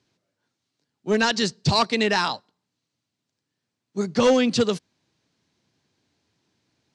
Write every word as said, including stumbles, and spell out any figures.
We're not just talking it out. We're going to the